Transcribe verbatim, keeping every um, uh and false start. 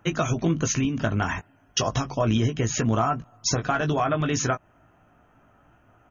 एक का हुक्म तस्लीम करना है। चौथा कौल यह है कि इससे मुराद सरकार दो आलम अलैहिस्सलाम